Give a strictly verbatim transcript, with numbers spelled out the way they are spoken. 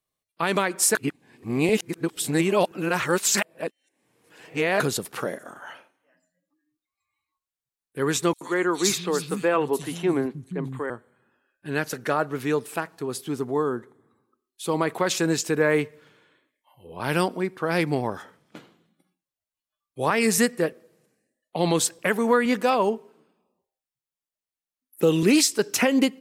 I might say, yeah, because of prayer. There is no greater resource available to humans than prayer. And that's a God-revealed fact to us through the Word. So my question is today, why don't we pray more? Why is it that almost everywhere you go, the least attended